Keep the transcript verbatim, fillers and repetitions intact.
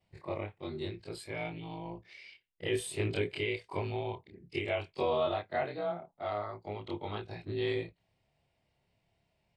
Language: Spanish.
correspondiente, o sea, no, es, siento que es como tirar toda la carga a, como tú comentas,